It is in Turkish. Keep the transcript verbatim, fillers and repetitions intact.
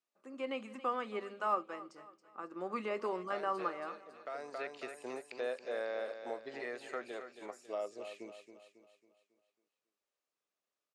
Gene gidip ama yerinde al bence. Hadi mobilyayı da online alma ya. Bence kesinlikle e, mobilyaya şöyle yapılması lazım. Şimdi, şimdi, şimdi, şimdi.